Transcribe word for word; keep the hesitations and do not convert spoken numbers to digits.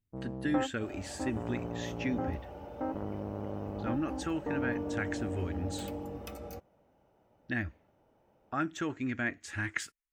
To do so is simply stupid. So I'm not talking about tax avoidance. Now, I'm talking about tax